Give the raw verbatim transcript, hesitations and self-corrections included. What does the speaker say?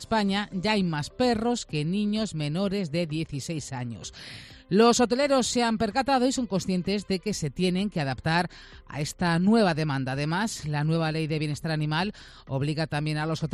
España ya hay más perros que niños menores de dieciséis años. Los hoteleros se han percatado y son conscientes de que se tienen que adaptar a esta nueva demanda. Además, la nueva ley de bienestar animal obliga también a los hoteleros